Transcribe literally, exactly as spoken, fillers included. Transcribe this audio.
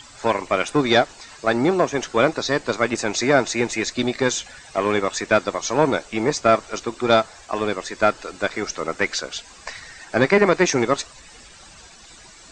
Forn per estudiar, l'any mil nou-cents quaranta-set es va llicenciar en Ciències Químiques a la Universitat de Barcelona i més tard es doctorà a la Universitat de Houston, a Texas. En aquella mateixa universitat